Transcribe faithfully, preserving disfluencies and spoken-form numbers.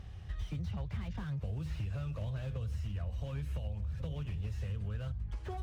尋求開放，保持香港係一個自由開放多元嘅社會啦。